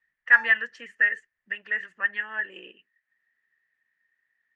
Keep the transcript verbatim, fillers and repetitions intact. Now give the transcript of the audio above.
cambian los chistes de inglés a español y